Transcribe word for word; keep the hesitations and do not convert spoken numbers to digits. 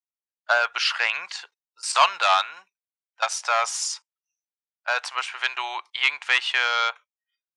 äh, beschränkt, sondern dass das äh, zum Beispiel, wenn du irgendwelche